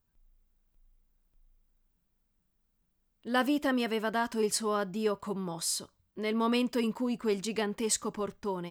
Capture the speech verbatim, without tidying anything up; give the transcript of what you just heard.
La vita mi aveva dato il suo addio commosso, nel momento in cui quel gigantesco portone,